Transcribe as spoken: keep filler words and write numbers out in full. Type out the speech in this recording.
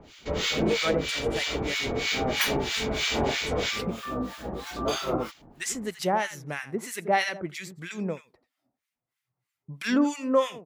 We'll, we'll go into the Listen to Jazz, man. This is a guy that produced Blue Note. Blue Note.